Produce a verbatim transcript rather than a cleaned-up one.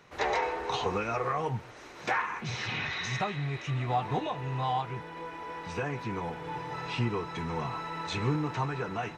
この野郎時代劇にはロマンがある。時代劇のヒーローっていうのは自分のためじゃない。